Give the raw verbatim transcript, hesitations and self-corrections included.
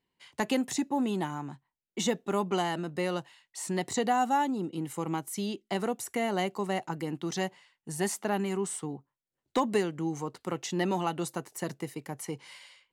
tak jen připomínám, že problém byl s nepředáváním informací Evropské lékové agentuře ze strany Rusů. To byl důvod, proč nemohla dostat certifikaci.